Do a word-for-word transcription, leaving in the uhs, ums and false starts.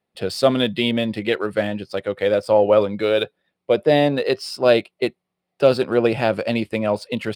to summon a demon to get revenge. It's like, okay, that's all well and good. But then it's like, it doesn't really have anything else interesting